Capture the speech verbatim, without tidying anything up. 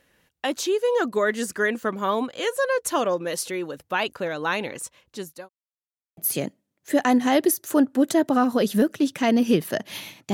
Achieving a gorgeous grin from home isn't a total mystery with Bite Clear aligners. Just don't. Für ein halbes Pfund Butter brauche ich wirklich keine Hilfe.